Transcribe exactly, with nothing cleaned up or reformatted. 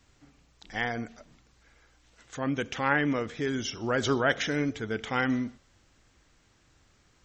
And from the time of his resurrection to the time